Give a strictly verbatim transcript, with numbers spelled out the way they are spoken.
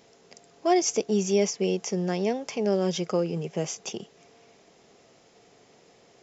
What IS The easiest Way to Nanyang Technological University